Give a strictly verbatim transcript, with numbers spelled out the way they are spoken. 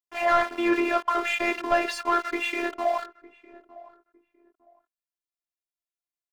The art and beauty of crocheted lace were appreciated more.